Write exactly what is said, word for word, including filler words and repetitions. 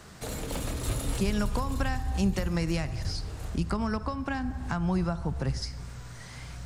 ¿Quién lo compra? Intermediarios. ¿Y cómo lo compran? A muy bajo precio.